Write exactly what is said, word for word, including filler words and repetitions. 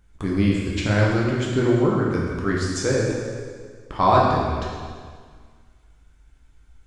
believe the child understood a word that the priest said. Pa didn't.